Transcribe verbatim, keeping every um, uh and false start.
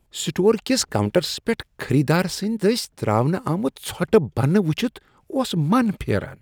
Store کس کاونٹرس پیٹھ خریدار سٕنٛدۍ دٔسۍ تراونہٕ آمُت ژھۄٹہٕ بنہٕ وچھِتھ اوس من پھیران۔